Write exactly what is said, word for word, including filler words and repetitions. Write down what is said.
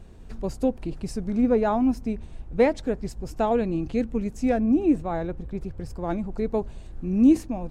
postopkih, ki so bili v javnosti večkrat izpostavljeni in kjer policija ni izvajala prikritih preiskovalnih ukrepov, nismo